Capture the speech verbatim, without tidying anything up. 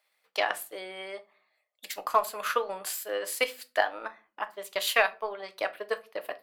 i liksom konsumtionssyften. Att vi ska köpa olika produkter för att